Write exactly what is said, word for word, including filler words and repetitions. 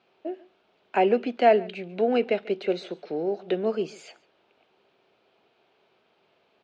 à l'hôpital du Bon et Perpétuel Secours de Maurice.